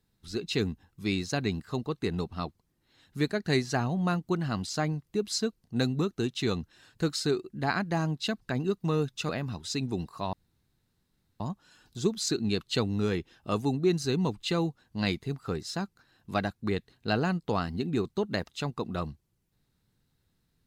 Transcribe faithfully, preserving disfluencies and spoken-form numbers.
giữa chừng vì gia đình không có tiền nộp học. Việc các thầy giáo mang quân hàm xanh tiếp sức nâng bước tới trường thực sự đã đang chắp cánh ước mơ cho em học sinh vùng khó, giúp sự nghiệp trồng người ở vùng biên giới Mộc Châu ngày thêm khởi sắc và đặc biệt là lan tỏa những điều tốt đẹp trong cộng đồng.